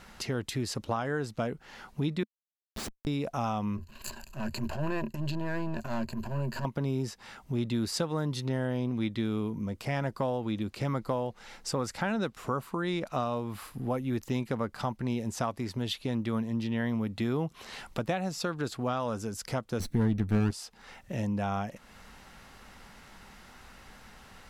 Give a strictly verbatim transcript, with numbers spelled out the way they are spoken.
tier two suppliers, but we do the um, uh, component engineering, uh, component companies. We do civil engineering, we do mechanical, we do chemical. So it's kind of the periphery of what you would think of a company in Southeast Michigan doing engineering would do. But that has served us well as it's kept us very diverse and uh,